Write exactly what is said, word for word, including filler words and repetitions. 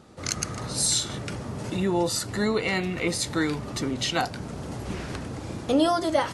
you will screw in a screw to each nut. And you will do that